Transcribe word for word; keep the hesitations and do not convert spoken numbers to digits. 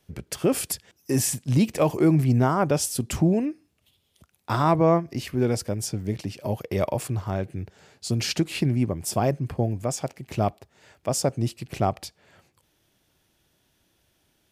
betrifft. Es liegt auch irgendwie nahe, das zu tun, aber ich würde das Ganze wirklich auch eher offen halten. So ein Stückchen wie beim zweiten Punkt. Was hat geklappt? Was hat nicht geklappt?